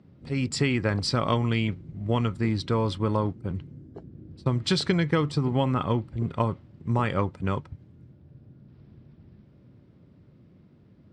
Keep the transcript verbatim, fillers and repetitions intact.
P T then, so only one of these doors will open. So I'm just going to go to the one that open or might open up.